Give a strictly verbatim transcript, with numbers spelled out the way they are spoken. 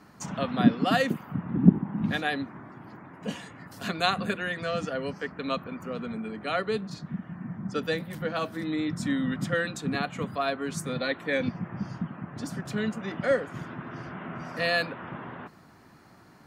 of my life, and I'm I'm not littering those. I will pick them up and throw them into the garbage. So thank you for helping me to return to natural fibers so that I can just return to the earth. And